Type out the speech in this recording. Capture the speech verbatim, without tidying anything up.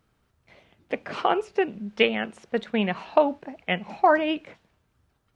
The constant dance between hope and heartache